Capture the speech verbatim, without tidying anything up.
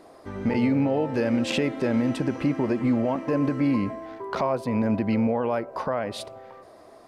May you mold them and shape them into the people that you want them to be, causing them to be more like Christ